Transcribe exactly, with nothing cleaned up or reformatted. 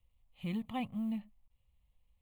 Helbringende